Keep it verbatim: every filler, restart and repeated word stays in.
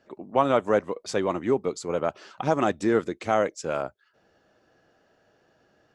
When I've read, say, one of your books or whatever, I have an idea of the character,